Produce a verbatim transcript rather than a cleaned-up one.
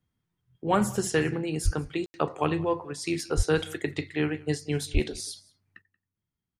Once the ceremony is complete, a pollywog receives a certificate declaring his new status.